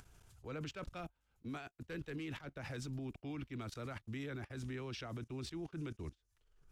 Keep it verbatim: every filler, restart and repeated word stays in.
ولا باش تبقى ما تنتمي حتى حزب وتقول كما صرحت بي أنا حزبي هو الشعب التونسي وخدمة تونس.